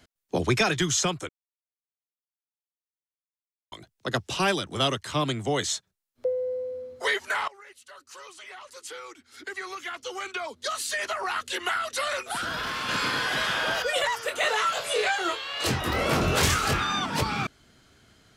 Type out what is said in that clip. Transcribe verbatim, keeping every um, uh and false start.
Well, we gotta do something. Like a pilot without a calming voice. We've now reached our cruising altitude. If you look out the window, you'll see the Rocky Mountains. We have to get out of here!